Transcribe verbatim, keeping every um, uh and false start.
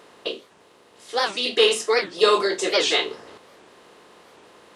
Fluffy base scored yogurt division.